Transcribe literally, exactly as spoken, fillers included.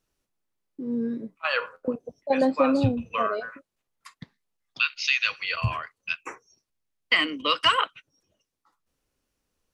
Mm. Hi everyone. In this class you will learn. Let's say that we are. Then look up.